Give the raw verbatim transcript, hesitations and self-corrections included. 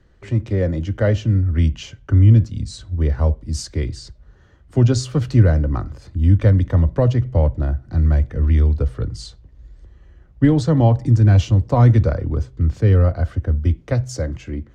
care and education reach communities where help is scarce. For just fifty rand a month, you can become a project partner and make a real difference. We also marked International Tiger Day with Panthera Africa Big Cat Sanctuary